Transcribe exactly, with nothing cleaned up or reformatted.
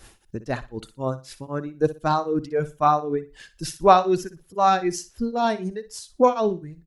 The dappled fawns fawning, the fallow deer following, the swallows and flies flying and swallowing.